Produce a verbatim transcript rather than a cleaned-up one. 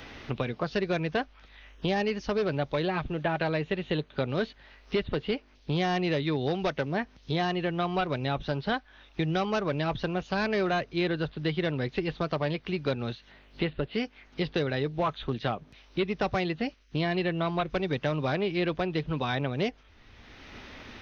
पर्यो कसरी गर्ने त यहाँनिर सबैभन्दा पहिला आफ्नो डाटालाई यसरी सिलेक्ट गर्नुहोस् त्यसपछि यहाँनिर यो होम बटनमा यहाँनिर नम्बर भन्ने अप्सन छ यो नम्बर भन्ने अप्सनमा सानो एउटा एरो जस्तो देखिरहनु भएको छ यसमा तपाईले क्लिक गर्नुहोस् त्यसपछि यस्तो एउटा यो बक्स खुल्छ यदि तपाईले चाहिँ यहाँनिर नम्बर पनि भेटाउनु भयो नि एरो पनि देख्नु भएन भने